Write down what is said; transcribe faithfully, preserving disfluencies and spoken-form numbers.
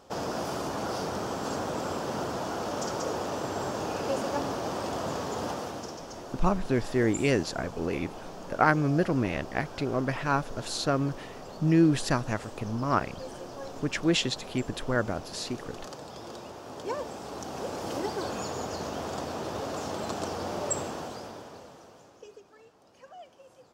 The popular theory is, I believe, that I'm a middleman acting on behalf of some new South African mine, which wishes to keep its whereabouts a secret. Yes.